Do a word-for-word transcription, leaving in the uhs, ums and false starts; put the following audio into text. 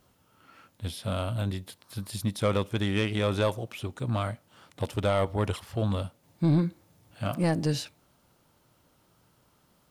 Dus uh, en die, het is niet zo dat we die regio zelf opzoeken, maar dat we daarop worden gevonden. Mm-hmm. Ja. ja, dus